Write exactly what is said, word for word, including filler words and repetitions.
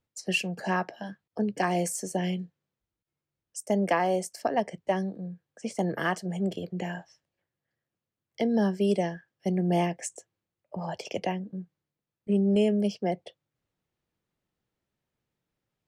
zwischen Körper und Geist zu sein, dass dein Geist voller Gedanken sich deinem Atem hingeben darf. Immer wieder, wenn du merkst, oh, die Gedanken, die nehmen mich mit.